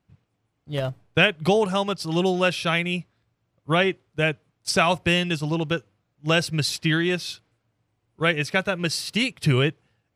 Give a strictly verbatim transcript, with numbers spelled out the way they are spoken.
Yeah. That gold helmet's a little less shiny, right? That South Bend is a little bit less mysterious, right? It's got that mystique to it.